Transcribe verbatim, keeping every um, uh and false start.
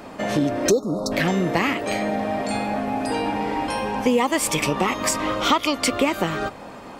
He didn't come back. The other sticklebacks huddled together